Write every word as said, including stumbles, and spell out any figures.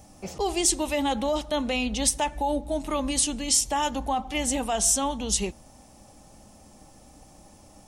O vice-governador também destacou o compromisso do Estado com a preservação dos recursos